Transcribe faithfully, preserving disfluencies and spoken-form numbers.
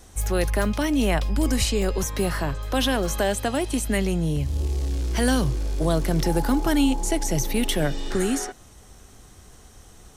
Компания «Будущее успеха». Пожалуйста, оставайтесь на линии. Hello, welcome to the company Success Future. Please